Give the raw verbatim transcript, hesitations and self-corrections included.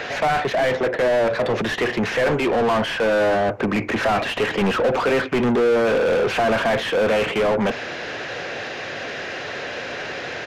De vraag is eigenlijk, uh, het gaat over de stichting Ferm, die onlangs uh, publiek-private stichting is opgericht binnen de uh, veiligheidsregio met